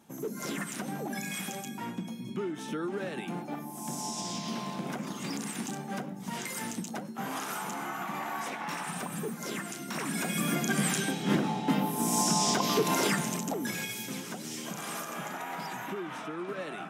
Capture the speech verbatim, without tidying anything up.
Booster ready. Booster ready.